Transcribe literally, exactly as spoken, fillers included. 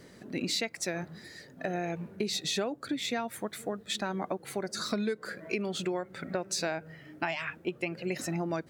De insecten uh, is zo cruciaal voor het voortbestaan, maar ook voor het geluk in ons dorp. Dat, uh, nou ja, ik denk er ligt een heel mooi